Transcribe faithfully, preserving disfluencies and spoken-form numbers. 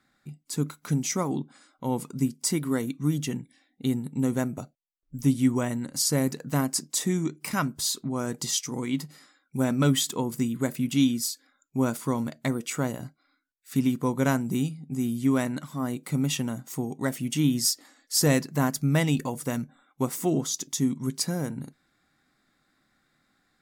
took control of the Tigray region in November. The U N said that two camps were destroyed, where most of the refugees were from Eritrea. Filippo Grandi, the U N High Commissioner for Refugees, said that many of them were forced to return.